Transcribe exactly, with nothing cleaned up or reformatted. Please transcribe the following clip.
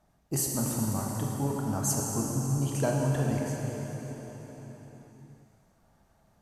ist man von Magdeburg nach Saarbrücken nicht lange unterwegs.